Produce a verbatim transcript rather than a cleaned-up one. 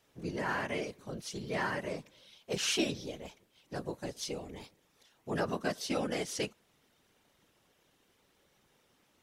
guidare, consigliare e scegliere la vocazione. Una vocazione secondo